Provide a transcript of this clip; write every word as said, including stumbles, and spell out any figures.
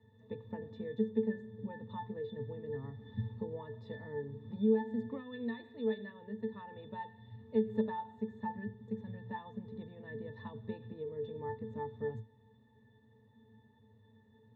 big frontier, just because where the population of women are who want to earn. The U S is growing nicely right now in this economy, but it's about six hundred thousand to give you an idea of how big the emerging markets are for us.